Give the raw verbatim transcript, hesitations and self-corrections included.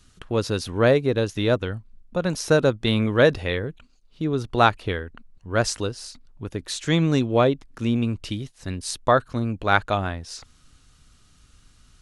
was as ragged as the other, but instead of being red-haired, he was black-haired, restless, with extremely white gleaming teeth and sparkling black eyes.